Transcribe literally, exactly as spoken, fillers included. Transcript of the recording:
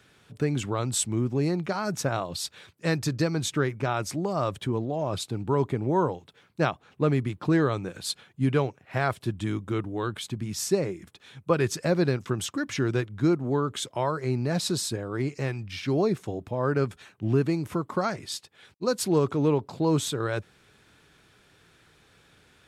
Things run smoothly in God's house and to demonstrate God's love to a lost and broken world. Now, let me be clear on this. You don't have to do good works to be saved, but it's evident from Scripture that good works are a necessary and joyful part of living for Christ. Let's look a little closer at